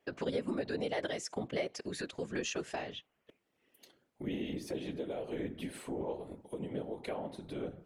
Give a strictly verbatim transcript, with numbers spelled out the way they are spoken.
Pourriez-vous me donner l'adresse complète où se trouve le chauffage? Oui, il s'agit de la rue Dufour, au numéro quarante-deux.